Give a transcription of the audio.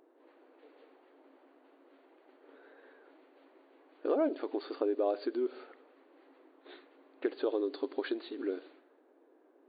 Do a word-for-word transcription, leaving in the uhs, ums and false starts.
Et voilà, une fois qu'on se sera débarrassé d'eux, quelle sera notre prochaine cible?